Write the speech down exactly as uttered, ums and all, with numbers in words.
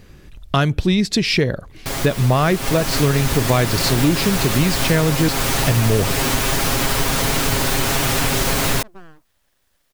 I'm pleased to share that MyFlexLearning provides a solution to these challenges and more.